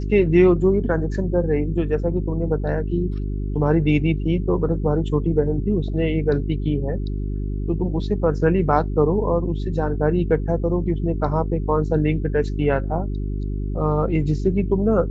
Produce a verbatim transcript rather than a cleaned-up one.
इसके जो जो ये ट्रांजेक्शन कर रही थी, जो जैसा कि तुमने बताया कि तुम्हारी दीदी थी, तो मतलब तुम्हारी छोटी बहन थी, उसने ये गलती की है, तो तुम उससे पर्सनली बात करो और उससे जानकारी इकट्ठा करो कि उसने कहाँ पे कौन सा लिंक टच किया था, अ, ये जिससे कि तुम ना